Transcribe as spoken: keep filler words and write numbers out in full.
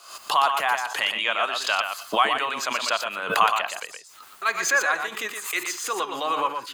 podcast paying, you got other stuff. Why are you building so much stuff in the podcast space? Like you said, I think it's it's still a lot of